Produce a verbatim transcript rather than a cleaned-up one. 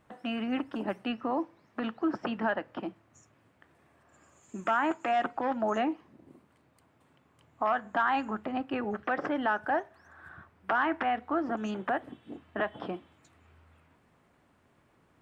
अपनी रीढ़ की हड्डी को बिल्कुल सीधा रखें। बाएं पैर को मोड़ें और दाएं घुटने के ऊपर से लाकर बाएं पैर को ज़मीन पर रखें।